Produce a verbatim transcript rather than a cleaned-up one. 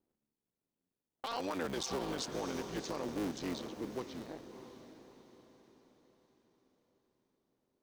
I wonder in this room this morning if you're trying to woo Jesus with what you have.